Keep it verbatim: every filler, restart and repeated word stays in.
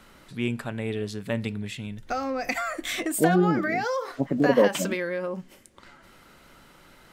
reincarnated as a vending machine. Oh my, is that Ooh. one real? That has to be real.